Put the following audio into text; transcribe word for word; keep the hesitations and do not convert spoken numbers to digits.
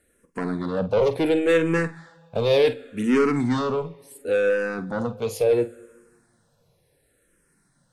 Bana göre balık ürünlerini hani evet biliyorum yiyorum. Ee, balık vesaire